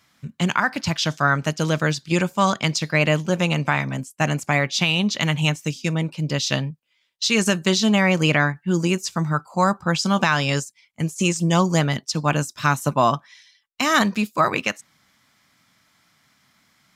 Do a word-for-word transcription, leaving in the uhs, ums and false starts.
an architecture firm that delivers beautiful, integrated living environments that inspire change and enhance the human condition. She is a visionary leader who leads from her core personal values and sees no limit to what is possible. And before we get